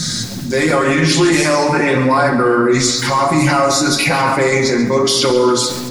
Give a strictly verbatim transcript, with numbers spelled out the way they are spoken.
They are usually held in libraries, coffee houses, cafes, and bookstores